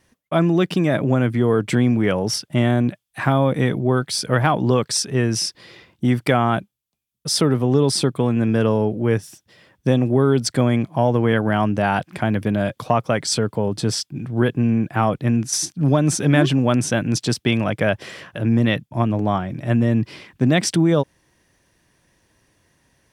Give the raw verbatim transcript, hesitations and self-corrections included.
I'm looking at one of your dream wheels, and how it works or how it looks is you've got sort of a little circle in the middle with then words going all the way around that, kind of in a clock-like circle, just written out in one, imagine mm-hmm. one sentence just being like a, a minute on the line. And then the next wheel